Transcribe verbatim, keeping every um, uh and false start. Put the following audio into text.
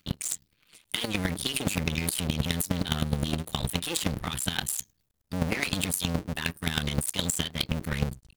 weeks, and you were a key contributor to the enhancement of the lead qualification process. A very interesting background and skill set that you bring